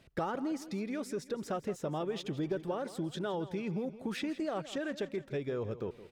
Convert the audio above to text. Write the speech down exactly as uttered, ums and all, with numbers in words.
કારની stereo system સાથે સમાવિષ્ટ વિગતવાર સૂચનાઓથી હું ખુશીથી આશ્ચર્યચકિત થઈ ગયો હતો.